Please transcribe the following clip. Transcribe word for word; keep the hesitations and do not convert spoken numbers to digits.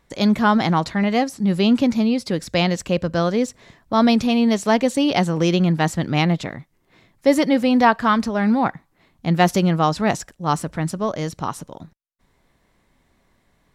income, and alternatives, Nuveen continues to expand its capabilities while maintaining its legacy as a leading investment manager. Visit Nuveen dot com to learn more. Investing involves risk. Loss of principal is possible.